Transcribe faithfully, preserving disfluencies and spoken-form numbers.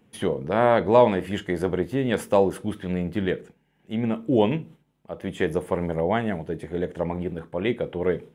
Все, да, главной фишкой изобретения стал искусственный интеллект. Именно он отвечает за формирование вот этих электромагнитных полей, которые